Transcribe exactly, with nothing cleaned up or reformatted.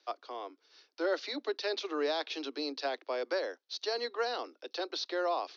dot com. There are few potential reactions of being attacked by a bear. Stay on your ground. Attempt to scare off.